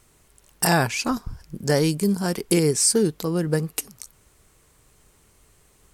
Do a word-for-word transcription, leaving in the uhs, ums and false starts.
Æsja, deigen har eset utover benken.